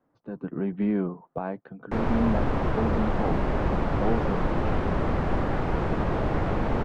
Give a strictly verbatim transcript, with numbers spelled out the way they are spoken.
Start the review by concluding that the closing hole is over.